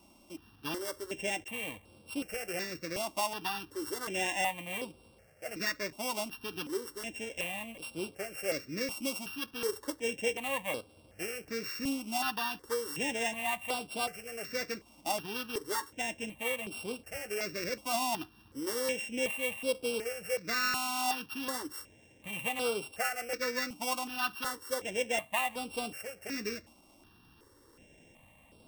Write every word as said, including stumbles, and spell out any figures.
Going up to the cat two. She cut behind the wall, followed by Presernia Avenue. Got a gap of four lengths to the Blue Rancher and Sweet Princess. Miss Mississippi is quickly taken over. Is pursued now by Presenter on the outside, charging in the second as Olivia drops back in third and Sweet Candy as they hit for home. Miss Mississippi leads it by two lengths. Presenter is trying to make a run for it on the outside second. Hit that five lengths on Sweet Candy.